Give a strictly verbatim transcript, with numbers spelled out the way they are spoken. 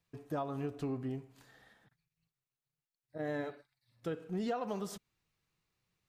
dela no YouTube. É, e ela manda